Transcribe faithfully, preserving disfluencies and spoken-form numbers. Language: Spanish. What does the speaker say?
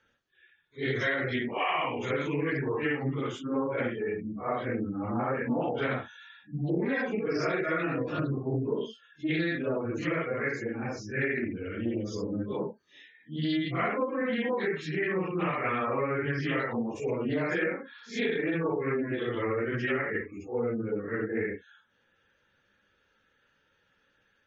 que caigan aquí, wow, o sea, esto es un médico, ¿qué? Un profesor de imagen, la madre, no, o sea, muy a pesar de estar anotando juntos, tienen la ofensiva terrestre más débil de la liga en ese momento, y va con un equipo que, si bien no es una ganadora defensiva como solía ser, sigue teniendo un equipo de la defensiva que, pues, obviamente, de repente,